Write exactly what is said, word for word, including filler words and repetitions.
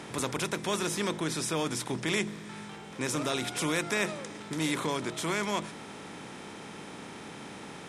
Za početak pozdrav svima koji su se ovdje skupili. Ne znam da li ih čujete, mi ih ovdje čujemo.